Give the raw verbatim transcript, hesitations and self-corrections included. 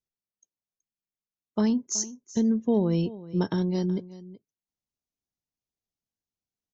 Faint yn fwy mae angen